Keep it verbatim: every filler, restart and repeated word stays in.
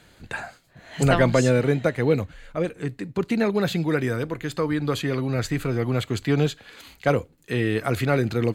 Una Estamos... campaña de renta que, bueno, a ver, eh, tiene alguna singularidad, ¿eh? Porque he estado viendo así algunas cifras y algunas cuestiones. Claro, eh, al final, entre lo